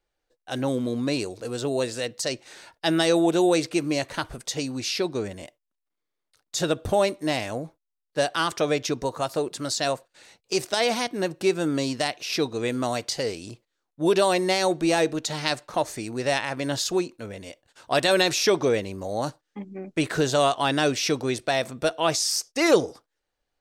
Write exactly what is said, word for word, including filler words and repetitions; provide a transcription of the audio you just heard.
a normal meal. There was always their tea. And they would always give me a cup of tea with sugar in it. To the point now that after I read your book, I thought to myself, if they hadn't have given me that sugar in my tea, would I now be able to have coffee without having a sweetener in it? I don't have sugar anymore mm-hmm. because I, I know sugar is bad, for, but I still